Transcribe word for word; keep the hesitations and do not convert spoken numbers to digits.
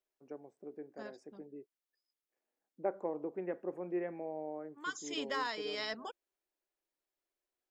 Ho già mostrato interesse, certo. quindi d'accordo, quindi approfondiremo in Ma sì, futuro dai, è ulteriormente. molto